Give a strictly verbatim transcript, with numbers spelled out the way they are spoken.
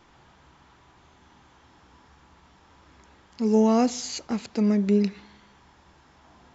луаз автомобиль